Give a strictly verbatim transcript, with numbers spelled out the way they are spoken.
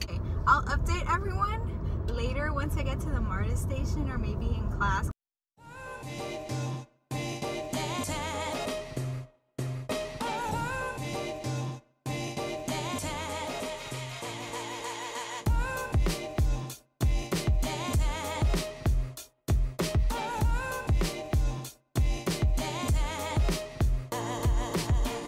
Okay, I'll update everyone later once I get to the MARTA station or maybe in class.